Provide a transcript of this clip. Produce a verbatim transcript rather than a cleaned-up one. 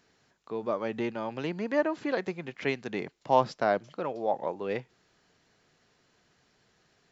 go about my day normally. Maybe I don't feel like taking the train today. Pause time. I'm gonna walk all the way.